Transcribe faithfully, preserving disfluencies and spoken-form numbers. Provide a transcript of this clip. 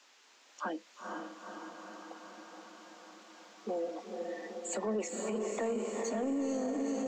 はい。もうすごいですね。一体ちなみに